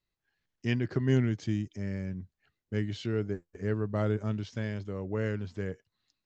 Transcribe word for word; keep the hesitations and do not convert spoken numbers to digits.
in the community and making sure that everybody understands the awareness that